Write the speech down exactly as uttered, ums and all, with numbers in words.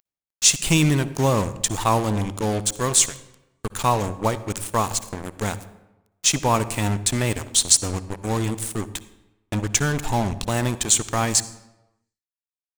She came in a glow to Howland and Gold's grocery, her collar white with frost from her breath. She bought a can of tomatoes as though it were Orient fruit, and returned home planning to surprise him.